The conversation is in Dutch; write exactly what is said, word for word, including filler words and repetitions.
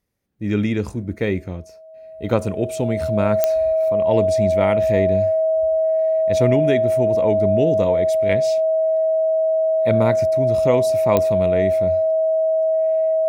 die de lieden goed bekeken had. Ik had een opsomming gemaakt van alle bezienswaardigheden. En zo noemde ik bijvoorbeeld ook de Moldau Express en maakte toen de grootste fout van mijn leven.